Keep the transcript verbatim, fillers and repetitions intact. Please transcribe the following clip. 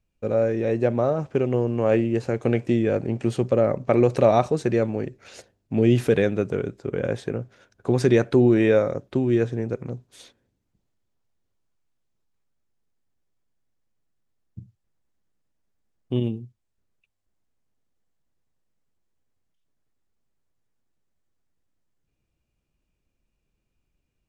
Ahora hay, hay llamadas, pero no, no hay esa conectividad. Incluso para, para los trabajos sería muy, muy diferente, te, te voy a decir, ¿no? ¿Cómo sería tu vida, tu vida sin internet? Mm,